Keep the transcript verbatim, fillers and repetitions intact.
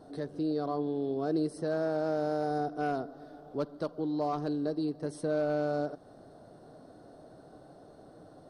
كثيرا ونساء واتقوا الله الذي تساءلون